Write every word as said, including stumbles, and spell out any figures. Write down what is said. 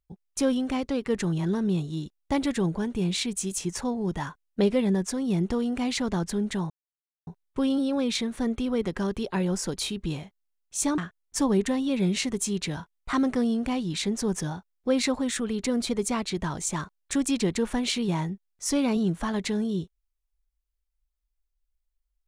就应该对各种言论免疫，但这种观点是极其错误的。每个人的尊严都应该受到尊重，不应因为身份地位的高低而有所区别。相反，作为专业人士的记者，他们更应该以身作则，为社会树立正确的价值导向。朱记者这番誓言虽然引发了争议，